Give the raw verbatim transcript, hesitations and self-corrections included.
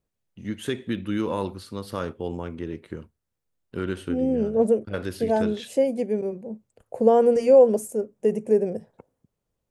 yüksek bir duyu algısına sahip olman gerekiyor. Öyle söyleyeyim Hmm, yani. o zaman Perdesi gitar yani için. şey gibi mi bu? Kulağının iyi olması dedikleri mi?